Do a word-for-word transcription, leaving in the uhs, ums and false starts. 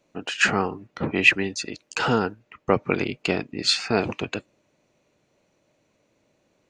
the trunk, which means it can't properly get itself to the